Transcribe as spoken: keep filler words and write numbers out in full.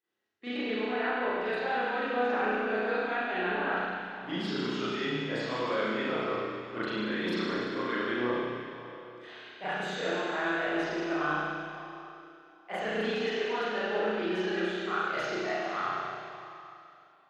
Hvilket niveau er jeg på? Jeg spørger dig hurtigt, hvorfor andre du kan jo mærke, hvad en anden ret. Viser du så det, altså når du laver billeder på din Instagram, når du laver billeder? Jeg forsøger nogle gange at lade mig spille for meget. Altså fordi hvis jeg bruger sådan et alvorligt billede, så er det jo smart, at jeg spiller alt for meget.